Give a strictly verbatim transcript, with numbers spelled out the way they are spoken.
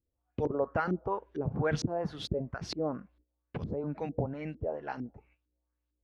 Por lo tanto, la fuerza de sustentación posee un componente adelante.